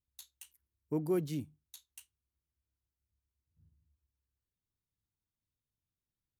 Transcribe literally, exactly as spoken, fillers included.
ogójì,